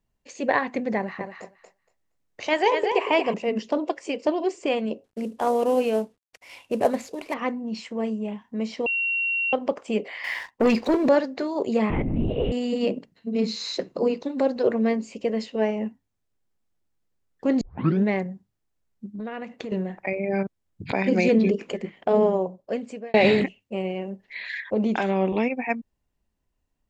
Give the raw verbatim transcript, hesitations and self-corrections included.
نفسي بقى اعتمد على حد. مش عايزاه يعمل لي حاجه، مش مش طالبه كتير، طالبه بس يعني يبقى ورايا، يبقى مسؤول عني شويه، مش طالبه كتير. ويكون برضو يعني مش ويكون برضو رومانسي كده شويه، يكون جنتلمان بمعنى الكلمه، ايوه، فاهماكي. جنتل كده. اه، وانتي بقى ايه يعني؟ قوليلي. انا والله بحب